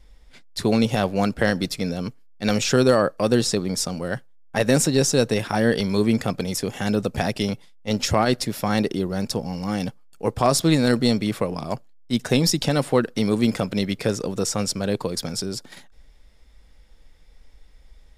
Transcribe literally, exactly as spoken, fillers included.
to only have one parent between them, and I'm sure there are other siblings somewhere. I then suggested that they hire a moving company to handle the packing and try to find a rental online, or possibly an Airbnb for a while. He claims he can't afford a moving company because of the son's medical expenses.